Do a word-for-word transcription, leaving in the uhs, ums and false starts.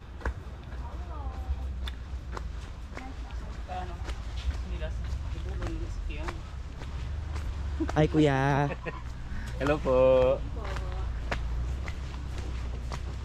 Ano? Nilas. Ibulong ng sakyan. Ay, kuya. Hello po.